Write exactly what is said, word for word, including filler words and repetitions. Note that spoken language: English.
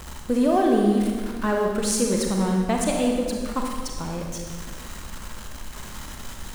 With your leave, I will pursue it when I am better able to profit by it.